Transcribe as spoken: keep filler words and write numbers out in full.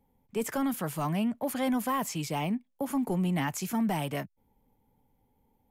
Dit kan een vervanging of renovatie zijn of een combinatie van beide.